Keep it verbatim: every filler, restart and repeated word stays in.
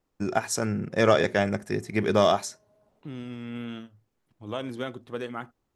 الأحسن إيه رأيك يعني إنك ت- تجيب إضاءة أحسن؟ مم. والله بالنسبة لي أنا كنت بادئ معاك